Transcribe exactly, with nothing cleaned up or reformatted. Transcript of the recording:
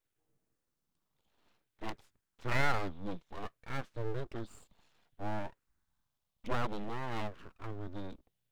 It's driving for Aston Lucas uh, driving live over the